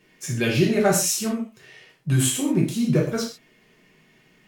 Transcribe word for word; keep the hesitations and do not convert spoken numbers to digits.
C'est de la génération de sons, mais qui, d'après ce